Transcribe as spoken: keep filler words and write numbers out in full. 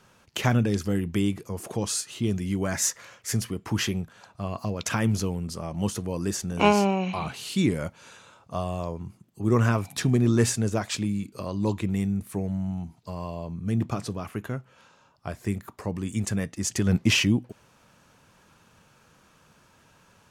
Canada is very big. Of course, here in the U S, since we're pushing uh, our time zones, uh, most of our listeners mm. are here. Um, we don't have too many listeners actually uh, logging in from uh, many parts of Africa. I think probably internet is still an issue.